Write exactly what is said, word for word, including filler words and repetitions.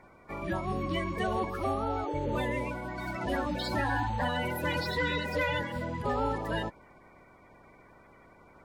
容颜都空位，留下爱在世间不断。